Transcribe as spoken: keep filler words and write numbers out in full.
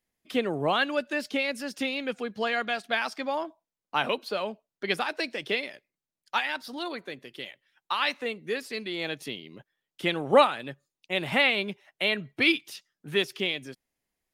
can run with this Kansas team if we play our best basketball? I hope so, because I think they can. I absolutely think they can. I think this Indiana team can run and hang and beat this Kansas